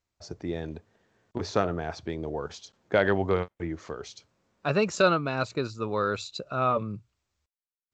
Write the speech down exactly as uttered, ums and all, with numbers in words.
at the end, with Son of Mask being the worst. Geiger, we'll go to you first. I think Son of Mask is the worst. Um,